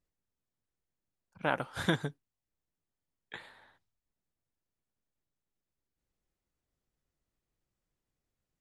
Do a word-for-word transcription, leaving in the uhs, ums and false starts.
Raro.